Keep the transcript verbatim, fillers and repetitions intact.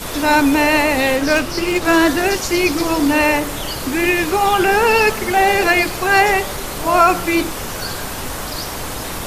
Jamais le petit vin de Sigournay, buvons-le clair et frais, profite